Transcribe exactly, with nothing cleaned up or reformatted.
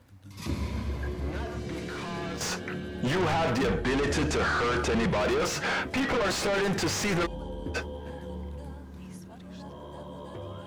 You have the ability to hurt anybody else. People are starting to see the